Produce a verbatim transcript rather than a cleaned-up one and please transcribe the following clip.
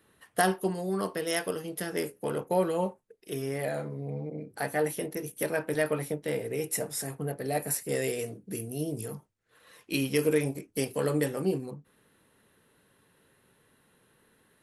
Tal como uno pelea con los hinchas de Colo-Colo, eh, mm, acá la gente de izquierda pelea con la gente de derecha, o sea, es una pelea casi que de, de niños. Y yo creo que en, que en Colombia es lo mismo.